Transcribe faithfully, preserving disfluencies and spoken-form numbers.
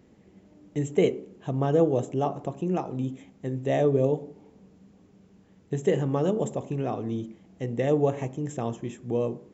instead her mother was loud talking loudly and there will instead her mother was talking loudly and there were hacking sounds which were